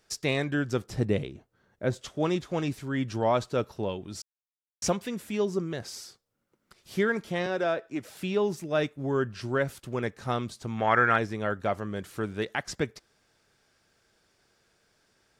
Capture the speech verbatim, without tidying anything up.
standards of today, as twenty twenty-three draws to a close, something feels amiss. Here in Canada, it feels like we're adrift when it comes to modernizing our government for the expectation